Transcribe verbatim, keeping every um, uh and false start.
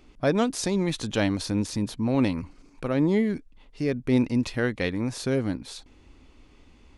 I had not seen Mister Jameson since morning, but I knew he had been interrogating the servants.